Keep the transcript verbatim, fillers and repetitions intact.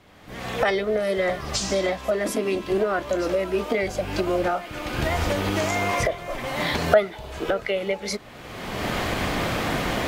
alumno de la, de la escuela C veintiuno Bartolomé Mitre del séptimo grado. Bueno, lo que le presento.